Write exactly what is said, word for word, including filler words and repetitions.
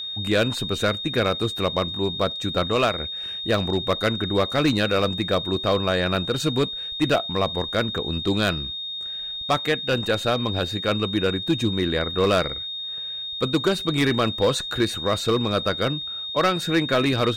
kerugian sebesar tiga ratus delapan puluh empat juta dolar, yang merupakan kedua kalinya dalam tiga puluh tahun layanan tersebut tidak melaporkan keuntungan. Paket dan jasa menghasilkan lebih dari tujuh miliar dolar. Petugas pengiriman pos Chris Russell mengatakan orang seringkali harus